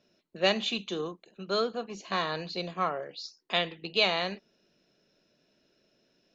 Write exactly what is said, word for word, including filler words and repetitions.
Then she took both of his hands in hers, and began